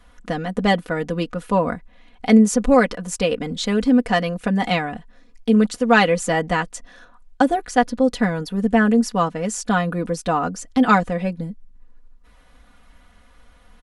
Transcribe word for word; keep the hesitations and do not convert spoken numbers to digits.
them at the Bedford the week before, and in support of the statement showed him a cutting from the Era, in which the writer said that other acceptable turns were the Bounding Suaves, Steingruber's dogs, and Arthur Hignett.